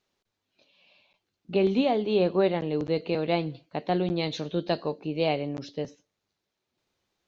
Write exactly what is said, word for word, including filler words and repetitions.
Geldialdi egoeran leudeke orain, Katalunian sortutako kidearen ustez.